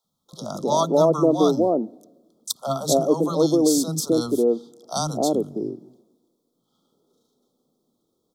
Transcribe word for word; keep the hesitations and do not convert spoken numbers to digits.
Uh, log, log number, number one, one uh, is an, uh, overly, an overly sensitive, sensitive attitude. attitude.